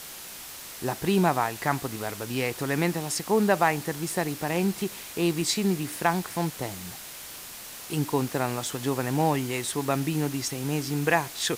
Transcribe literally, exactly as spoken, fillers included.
La prima va al campo di Barbabietole, mentre la seconda va a intervistare i parenti e i vicini di Frank Fontaine. Incontrano la sua giovane moglie e il suo bambino di sei mesi in braccio